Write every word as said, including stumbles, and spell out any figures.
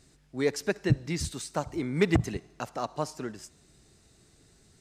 We expected this to start immediately after apostolic